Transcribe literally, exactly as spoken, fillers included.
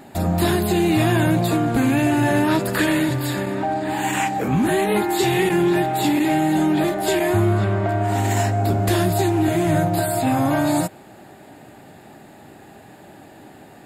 Туда, где я тебе открыт, и мы летим, летим, летим. Туда, где нет слез.